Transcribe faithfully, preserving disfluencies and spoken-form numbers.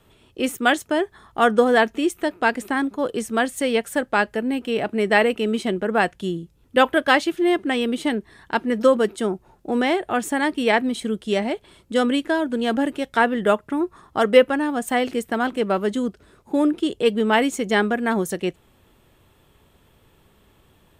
इस मर्ज पर और दो हज़ार तीस तक पाकिस्तान को इस मर्ज से यकसर पाक करने के अपने दायरे के मिशन पर बात की। डॉक्टर काशिफ ने अपना ये मिशन अपने दो बच्चों उमैर और सना की याद में शुरू किया है, जो अमेरिका और दुनिया भर के काबिल डॉक्टरों और बेपनाह वसाइल के इस्तेमाल के बावजूद खून की एक बीमारी से जांबर ना हो सके।